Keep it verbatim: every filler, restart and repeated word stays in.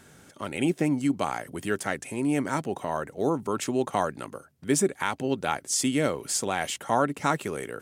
on anything you buy with your Titanium Apple Card or virtual card number. Visit apple.co slash card calculator